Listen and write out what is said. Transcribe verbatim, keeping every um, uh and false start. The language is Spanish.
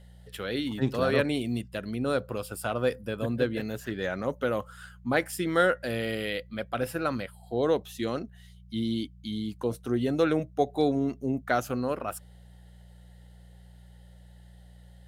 hecho, ¿eh? Y sí, todavía claro. ni, ni termino de procesar de, de dónde viene esa idea, ¿no? Pero Mike Zimmer eh, me parece la mejor opción y, y construyéndole un poco un, un caso, ¿no? Ras-